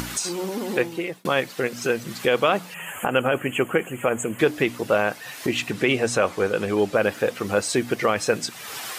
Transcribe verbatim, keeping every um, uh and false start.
Vicky, if my experience turns to go by, and I'm hoping she'll quickly find some good people there who she can be herself with and who will benefit from her super dry sense of